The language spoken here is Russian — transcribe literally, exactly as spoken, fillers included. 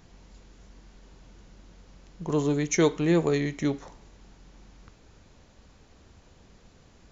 грузовичок лева ютуб